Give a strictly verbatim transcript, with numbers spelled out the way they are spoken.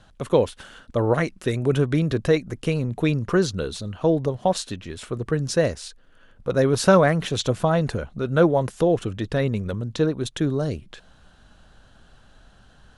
Of course, the right thing would have been to take the king and queen prisoners and hold them hostages for the princess, but they were so anxious to find her that no one thought of detaining them until it was too late.